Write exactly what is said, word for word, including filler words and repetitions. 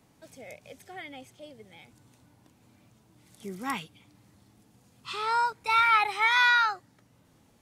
It's got a nice cave in there. You're right. Help, Dad, help!